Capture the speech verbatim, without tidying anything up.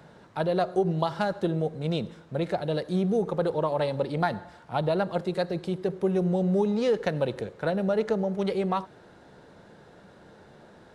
adalah ummahatul mukminin. Mereka adalah ibu kepada orang-orang yang beriman. Ha, dalam arti kata kita perlu memuliakan mereka kerana mereka mempunyai mak